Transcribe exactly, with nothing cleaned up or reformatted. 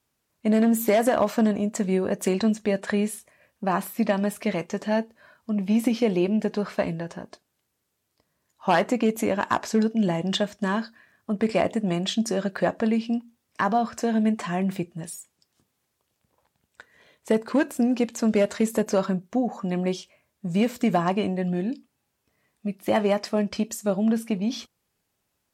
In einem sehr, sehr offenen Interview erzählt uns Beatrice, was sie damals gerettet hat und wie sich ihr Leben dadurch verändert hat. Heute geht sie ihrer absoluten Leidenschaft nach und begleitet Menschen zu ihrer körperlichen, aber auch zu ihrer mentalen Fitness. Seit kurzem gibt es von Beatrice dazu auch ein Buch, nämlich Wirf die Waage in den Müll, mit sehr wertvollen Tipps, warum das Gewicht